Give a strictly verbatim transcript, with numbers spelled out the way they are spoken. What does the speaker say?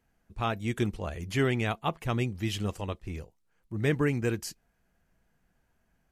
The part you can play during our upcoming Visionathon appeal, remembering that it's